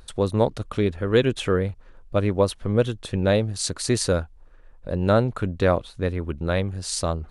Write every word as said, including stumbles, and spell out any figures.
was not declared hereditary, but he was permitted to name his successor, and none could doubt that he would name his son.